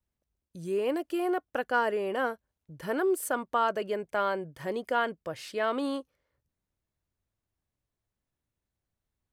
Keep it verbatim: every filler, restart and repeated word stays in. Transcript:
येन केन प्रकारेण धनं सम्पादयन्तान् धनिकान् पश्यामि।